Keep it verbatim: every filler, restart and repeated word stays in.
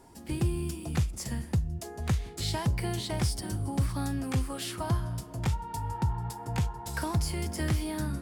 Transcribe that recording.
vite. Chaque geste ouvre un nouveau choix. Quand tu deviens